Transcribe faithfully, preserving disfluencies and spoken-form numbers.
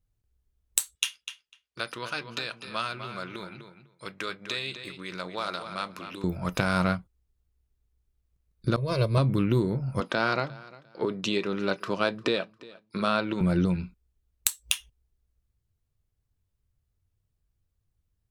Latuke adek ma alum alum odode i wi lawala ma bulu otara. Lawala ma bulu otara odyedo latuke adek ma alum alum.